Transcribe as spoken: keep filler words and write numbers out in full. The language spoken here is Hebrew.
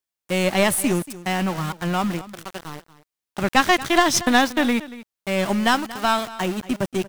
היה סיוט, היה נורא, אני לא אמליץ לחבריי. אבל ככה התחילה השנה שלי. אמנם כבר הייתי בתיק